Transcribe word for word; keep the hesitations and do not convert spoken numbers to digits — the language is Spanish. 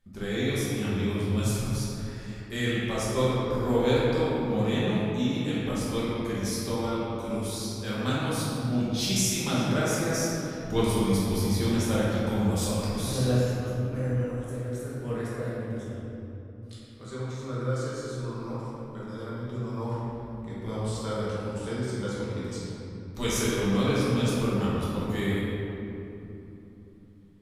entre ellos y amigos nuestros, el pastor Roberto Moreno y el pastor Cristóbal Cruz. Hermanos, muchísimas gracias por su disposición a estar aquí con nosotros. Muchas gracias por esta invitación. José, muchísimas gracias. Es un honor, verdaderamente un honor que podamos estar aquí con ustedes en la evangelística. Pues el honor es nuestro, hermanos, porque